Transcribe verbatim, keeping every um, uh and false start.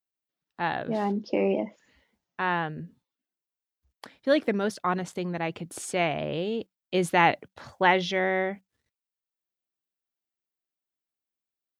Of, yeah, I'm curious. Um, I feel like the most honest thing that I could say is that pleasure